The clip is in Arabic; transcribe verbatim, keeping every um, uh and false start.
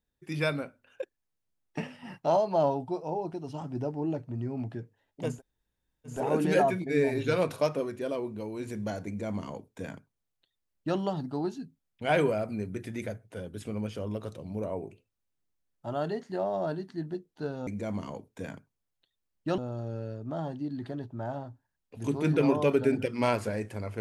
انا. اه ما هو كو- هو كده صاحبي ده بقول لك من يومه كده كان بس بس انا بيحاول سمعت يلعب ان فيا جانا عشان. اتخطبت يلا واتجوزت بعد الجامعه وبتاع. يلا اتجوزت. ايوه يا ابني، البت دي كانت بسم الله ما شاء الله، كانت اموره قوي. انا قالت لي اه قالت لي البت. الجامعه وبتاع. يلا. آه، مها دي اللي كانت معاها كنت بتقول انت لي اه مرتبط ده. انت بمها ساعتها، انا